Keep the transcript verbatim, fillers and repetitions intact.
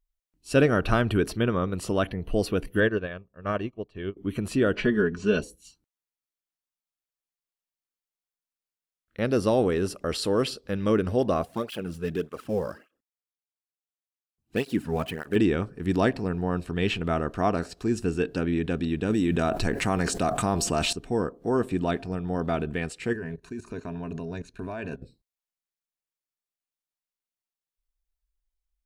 Setting our time to its minimum and selecting pulse width greater than or not equal to, we can see our trigger exists. And as always, our source and mode and hold off function as they did before. Thank you for watching our video. If you'd like to learn more information about our products, please visit w w w dot tektronix dot com slash support, or if you'd like to learn more about advanced triggering, please click on one of the links provided.